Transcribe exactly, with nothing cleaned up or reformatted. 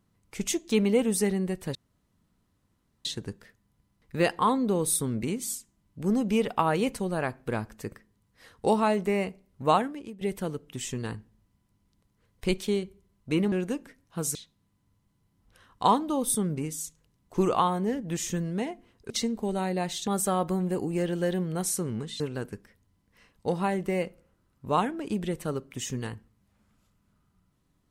küçük gemiler üzerinde taşıdık. Ve andolsun biz bunu bir ayet olarak bıraktık. O halde var mı ibret alıp düşünen? Peki benim ırdık hazır. Andolsun biz Kur'an'ı düşünme için kolaylaştırma azabım ve uyarılarım nasılmış hazırladık. O halde var mı ibret alıp düşünen?